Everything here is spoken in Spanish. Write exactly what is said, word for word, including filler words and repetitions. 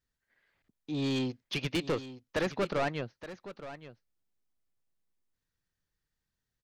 Y chiquititos, tres cuatro años.